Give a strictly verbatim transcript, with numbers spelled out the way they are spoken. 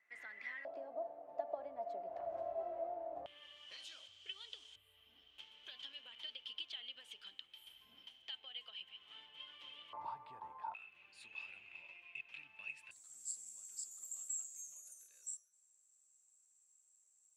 संध्या आरती हम तापर नाच गीत प्रथमे बाट देखिकी चलवा शिखतु तापर कहबे भाग्य रेखा शुभारंभ एप्रिल बाईस तारिख सोमवार शुक्रवार राति नौ।